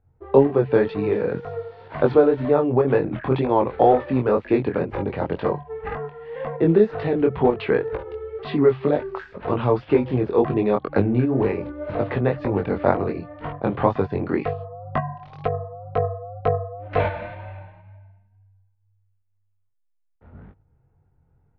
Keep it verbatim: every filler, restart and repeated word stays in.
over thirty years, as well as young women putting on all-female skate events in the capital. In this tender portrait, she reflects on how skating is opening up a new way of connecting with her family and processing grief.